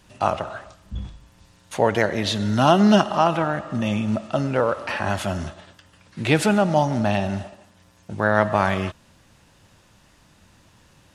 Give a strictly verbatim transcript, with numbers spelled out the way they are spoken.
other. For there is none other name under heaven given among men whereby